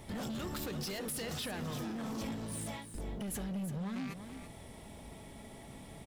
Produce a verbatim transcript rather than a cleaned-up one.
Look for Jet Set Travel. There's only one